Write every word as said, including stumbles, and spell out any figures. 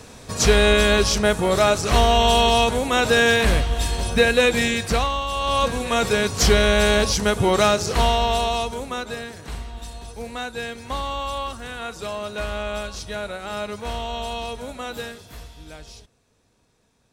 چشم پر از آب اومده، دل بیتاب اومده، چشم پر از آب اومده، اومده ماه از آلشگر ارباب اومده.